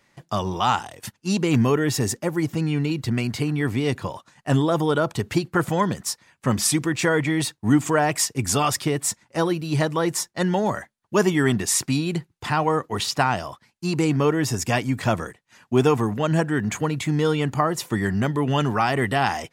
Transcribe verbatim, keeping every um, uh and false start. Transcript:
alive. eBay Motors has everything you need to maintain your vehicle and level it up to peak performance, from superchargers, roof racks, exhaust kits, L E D headlights, and more. Whether you're into speed, power, or style, eBay Motors has got you covered. With over one hundred twenty-two million parts for your number one ride or die,